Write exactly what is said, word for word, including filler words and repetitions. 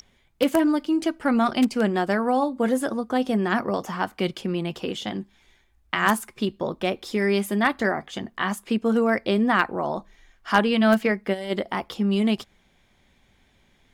If I'm looking to promote into another role, what does it look like in that role to have good communication? Ask people, get curious in that direction. Ask people who are in that role. How do you know if you're good at communicating?